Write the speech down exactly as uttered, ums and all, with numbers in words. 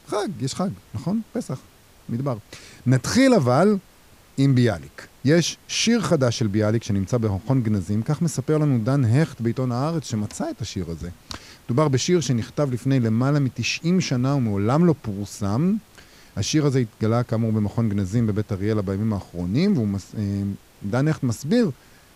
חג, יש חג, נכון? פסח, מדבר. נתחיל אבל עם ביאליק. יש שיר חדש של ביאליק שנמצא במכון גנזים, כך מספר לנו דן הכט בעיתון הארץ שמצא את השיר הזה. מדובר בשיר שנכתב לפני למעלה מ-תשעים שנה ומעולם לא פורסם. השיר הזה התגלה כאמור במכון גנזים בבית אריאלה בימים האחרונים, ודן הכט מסביר